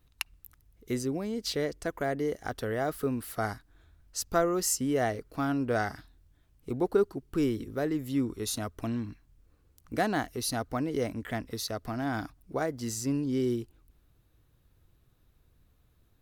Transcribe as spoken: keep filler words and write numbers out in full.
Eziwenyi kyerɛ takrade atɔre afam fa Sparrow C I kwando a ebokwe kupue Valley View esuapon. Ghana esuapon ye nkran esuapon a wagizin ye